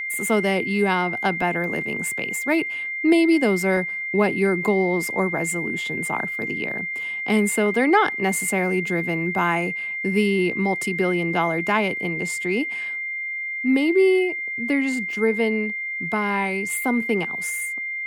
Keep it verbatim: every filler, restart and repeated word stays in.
so that you have a better living space, right? Maybe those are what your goals or resolutions are for the year. And so they're not necessarily driven by the multi-billion dollar diet industry. Maybe they're just driven by something else.